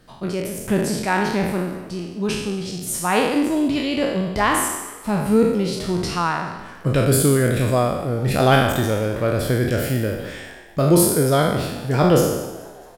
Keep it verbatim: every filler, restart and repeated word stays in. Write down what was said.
Und jetzt ist plötzlich gar nicht mehr von den ursprünglichen zwei Impfungen die Rede und das verwirrt mich total. Und da bist du ja nicht, auf, nicht allein auf dieser Welt, weil das verwirrt ja viele. Man muss sagen, ich, wir haben das